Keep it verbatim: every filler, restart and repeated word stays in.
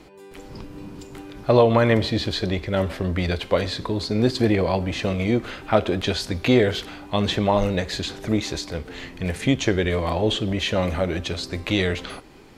Hello, my name is Yusuf Sadiq and I'm from B Dutch Bicycles. In this video I'll be showing you how to adjust the gears on the Shimano Nexus three system. In a future video I'll also be showing how to adjust the gears